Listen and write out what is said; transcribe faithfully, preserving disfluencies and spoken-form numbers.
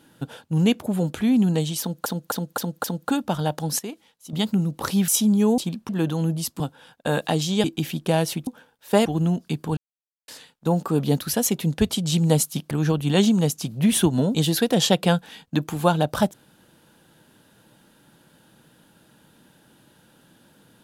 Nous n'éprouvons plus, nous n'agissons que par la pensée, si bien que nous nous privons de signaux dont nous disposons euh, agir efficace, fait pour nous et pour les Donc, euh, bien tout ça, c'est une petite gymnastique. Aujourd'hui, la gymnastique du saumon, et je souhaite à chacun de pouvoir la pratiquer.